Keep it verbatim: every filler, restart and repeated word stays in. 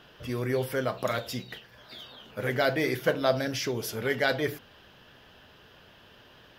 théorie, on fait la pratique. Regardez et faites la même chose. Regardez.